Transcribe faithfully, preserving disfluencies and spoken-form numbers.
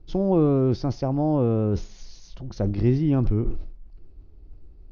Son, euh, sincèrement, euh, je trouve que ça grésille un peu.